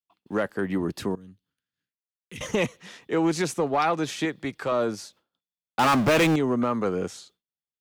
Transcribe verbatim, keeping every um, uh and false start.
record you were touring. It was just the wildest shit because, and I'm betting you remember this,